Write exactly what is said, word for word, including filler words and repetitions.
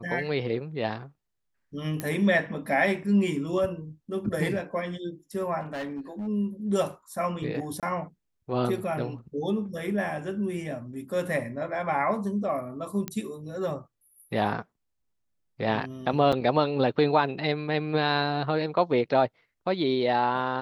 Cũng nguy hiểm. Dạ. Ừ, thấy mệt một cái thì cứ nghỉ luôn, lúc đấy là coi như chưa hoàn thành cũng, cũng được, sau mình Dạ. bù sau. Chứ Vâng, còn đúng. bố lúc đấy là rất nguy hiểm vì cơ thể nó đã báo chứng tỏ là nó không chịu được nữa rồi. Dạ. Dạ, Ừ. cảm ơn cảm ơn lời khuyên của anh. Em em à, thôi em có việc rồi. Có gì à,